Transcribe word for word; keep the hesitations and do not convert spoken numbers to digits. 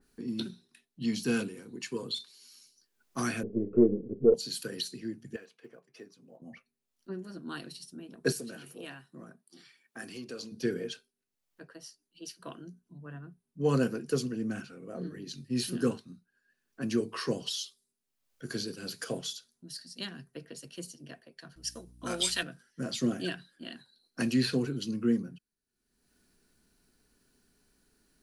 used earlier, which was I had the agreement with what's his face that he would be there to pick up the kids and whatnot. Well, it wasn't mine, it was just a made up. It's the metaphor. Yeah. Right. And he doesn't do it. Because he's forgotten or whatever. Whatever. It doesn't really matter about mm. the reason. He's forgotten. No. And you're cross because it has a cost. Because, yeah, because the kids didn't get picked up from school or that's, whatever. That's right. Yeah, yeah. And you thought it was an agreement.